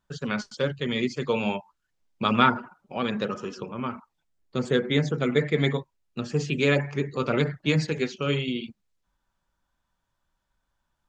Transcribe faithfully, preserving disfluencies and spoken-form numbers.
se me acerca y me dice como, mamá, obviamente no soy su mamá. Entonces pienso tal vez que me, co- no sé si quiera, cre- o tal vez piense que soy